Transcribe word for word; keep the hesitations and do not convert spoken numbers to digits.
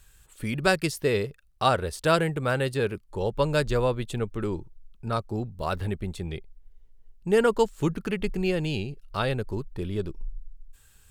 Feedback ఇస్తే ఆ restaurant manager కోపంగా జవాబిచ్చినప్పుడు నాకు బాధనిపించింది. నేనొక ఫుడ్ క్రిటిక్ని అని ఆయనకు తెలియదు.